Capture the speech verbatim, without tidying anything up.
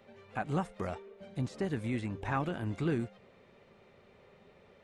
At Loughborough, instead of using powder and glue,